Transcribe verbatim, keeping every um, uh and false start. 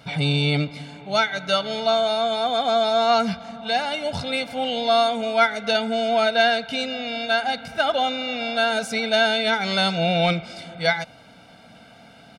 وعد الله لا يخلف الله وعده ولكن أكثر الناس لا يعلمون.